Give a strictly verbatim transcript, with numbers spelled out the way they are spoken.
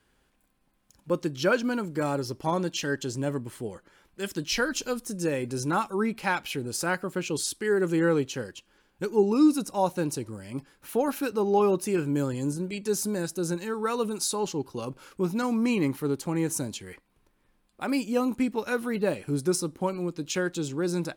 But the judgment of God is upon the church as never before. If the church of today does not recapture the sacrificial spirit of the early church, it will lose its authentic ring, forfeit the loyalty of millions, and be dismissed as an irrelevant social club with no meaning for the twentieth century. I meet young people every day whose disappointment with the church has risen to